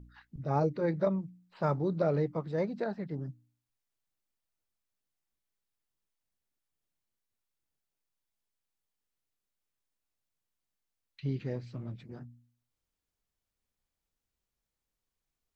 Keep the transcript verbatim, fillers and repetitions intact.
दाल तो एकदम साबुत दाल ही पक जाएगी चार सीटी में? ठीक है, समझ गया।